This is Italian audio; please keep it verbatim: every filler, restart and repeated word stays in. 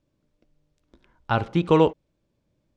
Articolo